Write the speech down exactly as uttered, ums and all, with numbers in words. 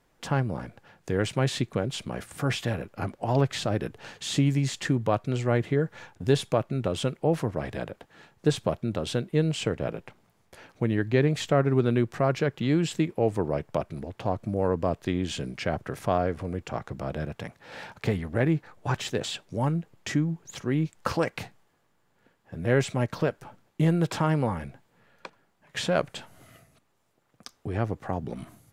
timeline. There's my sequence, my first edit. I'm all excited. See these two buttons right here? This button doesn't overwrite edit. This button doesn't insert edit. When you're getting started with a new project, use the overwrite button. We'll talk more about these in chapter five when we talk about editing. Okay, you ready? Watch this. One, two, three, click. And there's my clip in the timeline. Except we have a problem.